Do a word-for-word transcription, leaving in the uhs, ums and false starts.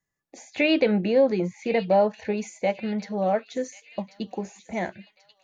The street and buildings sit above three segmental arches of equal span.